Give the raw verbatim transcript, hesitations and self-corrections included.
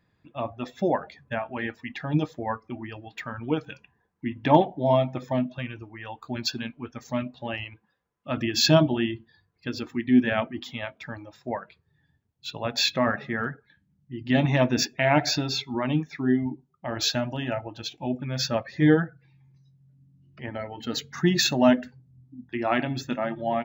of the fork. That way, if we turn the fork, the wheel will turn with it. We don't want the front plane of the wheel coincident with the front plane of the assembly, because if we do that, we can't turn the fork. So let's start here. We again have this axis running through our assembly. I will just open this up here, and I will just pre-select the items that I want